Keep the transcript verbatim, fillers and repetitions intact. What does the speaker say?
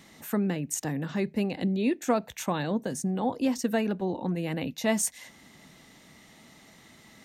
From Maidstone are hoping a new drug trial that's not yet available on the N H S